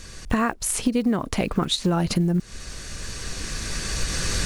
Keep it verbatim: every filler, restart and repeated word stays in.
Perhaps he did not take much delight in them.